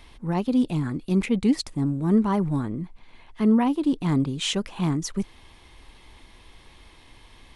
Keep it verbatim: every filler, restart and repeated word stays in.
Raggedy Ann introduced them one by one, and Raggedy Andy shook hands with